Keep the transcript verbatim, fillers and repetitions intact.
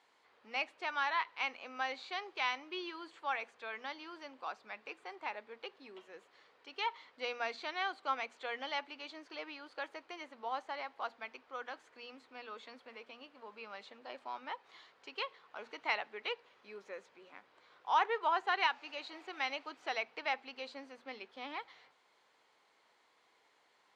Next है हमारा N emulsion can be used for external use in cosmetics and therapeutic uses. ठीक है, जो इमल्शन है उसको हम एक्सटर्नल एप्लीकेशंस के लिए भी यूज़ कर सकते हैं, जैसे बहुत सारे आप कॉस्मेटिक प्रोडक्ट्स, क्रीम्स में, लोशंस में देखेंगे कि वो भी इमल्शन का ही फॉर्म है। ठीक है, और उसके थेराप्यूटिक यूजेस भी हैं। और भी बहुत सारे एप्लीकेशंस हैं, मैंने कुछ सेलेक्टिव एप्लीकेशंस इसमें लिखे हैं।